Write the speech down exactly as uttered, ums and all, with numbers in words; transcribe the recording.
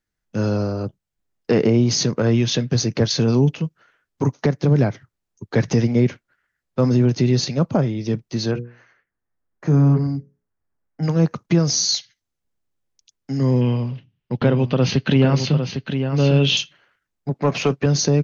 Ah, é- aí, se- aí eu sempre pensei que quero ser adulto porque quero trabalhar, porque quero ter dinheiro para me divertir e assim, opá, e devo dizer que hum, não é que pense no, no quero voltar a ser Não quero criança, voltar a ser criança, mas o que uma pessoa pensa é